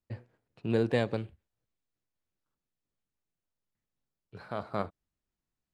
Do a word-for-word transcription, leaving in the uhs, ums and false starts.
मिलते हैं अपन। हाँ हाँ।